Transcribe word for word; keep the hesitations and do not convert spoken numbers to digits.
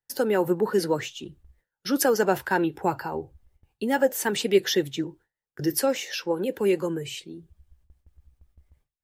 Często miał wybuchy złości. Rzucał zabawkami, płakał. I nawet sam siebie krzywdził, gdy coś szło nie po jego myśli.